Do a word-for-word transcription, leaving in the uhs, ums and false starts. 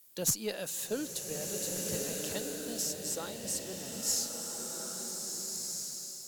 dass ihr erfüllt werdet mit der Erkenntnis seines Willens